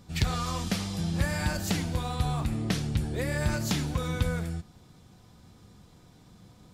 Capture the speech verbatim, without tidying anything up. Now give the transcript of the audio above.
Come as you are, as you